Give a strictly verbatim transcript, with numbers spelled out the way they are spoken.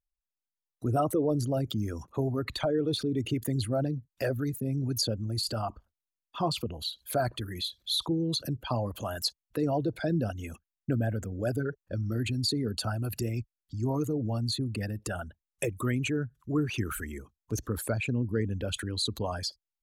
Without the ones like you, who work tirelessly to keep things running, everything would suddenly stop. Hospitals, factories, schools, and power plants, they all depend on you. No matter the weather, emergency, or time of day, you're the ones who get it done. At Grainger, we're here for you with professional-grade industrial supplies.